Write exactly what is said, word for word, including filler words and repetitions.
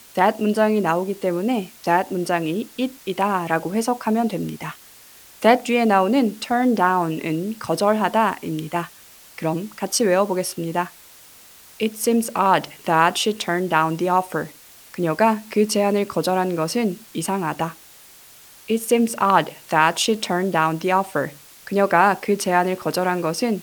that 문장이 나오기 때문에 that 문장이 it이다 라고 해석하면 됩니다. that 뒤에 나오는 turn down은 거절하다 입니다. 그럼 같이 외워보겠습니다. It seems odd that she turned down the offer. 그녀가 그 제안을 거절한 것은 이상하다. It seems odd that she turned down the offer. 그녀가 그 제안을 거절한 것은